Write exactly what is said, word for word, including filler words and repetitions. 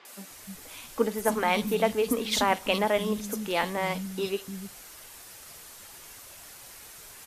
Gut, das ist auch mein Fehler gewesen. Ich schreibe generell nicht so gerne ewig